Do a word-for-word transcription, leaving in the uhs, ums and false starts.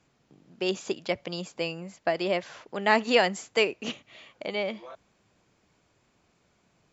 basic Japanese things but they have unagi on steak and then